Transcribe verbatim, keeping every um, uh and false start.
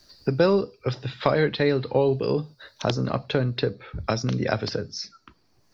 The bill of the fire-tailed awlbill has an upturned tip, as in the avocets.